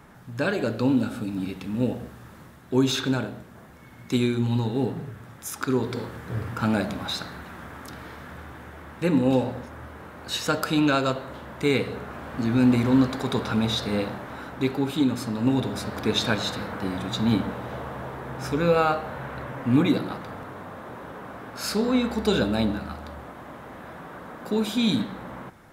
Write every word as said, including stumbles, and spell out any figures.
誰がどんな風に入れても美味しくなるっていうものを作ろうと考えてました。でも試作品が上がって自分でいろんなことを試してでコーヒーのその濃度を測定したりしてやっているうちにそれは無理だなと、そういうことじゃないんだなと。コーヒー